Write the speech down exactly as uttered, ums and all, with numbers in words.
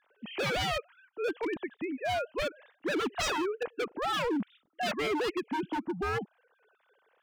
Shut up! The twenty sixteen Cavs, but let me tell you that the Browns never make it to the Super Bowl.